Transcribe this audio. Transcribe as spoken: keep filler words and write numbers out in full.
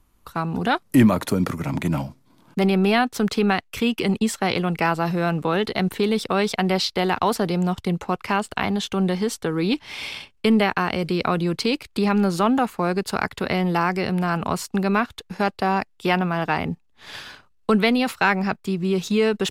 Programm, oder? Im aktuellen Programm, genau. Wenn ihr mehr zum Thema Krieg in Israel und Gaza hören wollt, empfehle ich euch an der Stelle außerdem noch den Podcast Eine Stunde History in der A R D-Audiothek. Die haben eine Sonderfolge zur aktuellen Lage im Nahen Osten gemacht. Hört da gerne mal rein. Und wenn ihr Fragen habt, die wir hier besprechen,